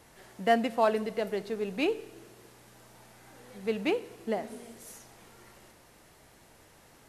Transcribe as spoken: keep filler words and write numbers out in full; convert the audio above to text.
then the fall in the temperature will be will be less.